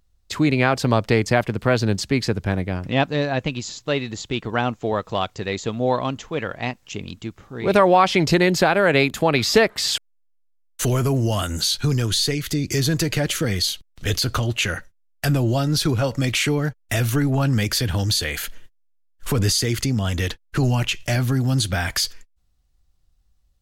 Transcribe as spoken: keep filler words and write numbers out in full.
tweeting out some updates after the president speaks at the Pentagon. Yeah, I think he's slated to speak around four o'clock today. So more on Twitter at Jimmy Dupree. With our Washington Insider at eight twenty-six. For the ones who know safety isn't a catchphrase, it's a culture. And the ones who help make sure everyone makes it home safe. For the safety-minded who watch everyone's backs